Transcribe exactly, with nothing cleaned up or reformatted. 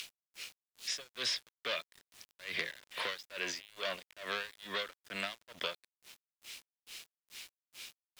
So this book right here, of course, that is you on the cover. You wrote a phenomenal book.